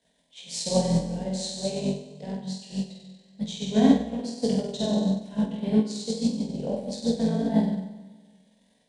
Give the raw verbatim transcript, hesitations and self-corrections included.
She saw him ride swaying down the street, and she ran across to the hotel and found Hale sitting in the office with another man.